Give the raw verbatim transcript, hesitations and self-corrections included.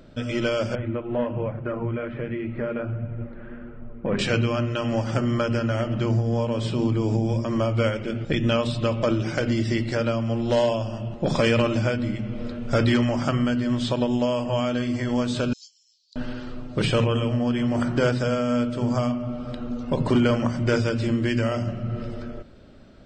لا إله إلا الله وحده لا شريك له وأشهد أن محمدا عبده ورسوله أما بعد إن أصدق الحديث كلام الله وخير الهدي هدي محمد صلى الله عليه وسلم وشر الأمور محدثاتها وكل محدثة بدعة